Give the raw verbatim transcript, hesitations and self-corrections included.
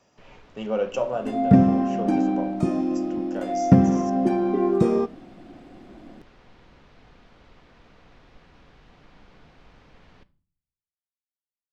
Then he got a job lah, then the show is just about these two guys.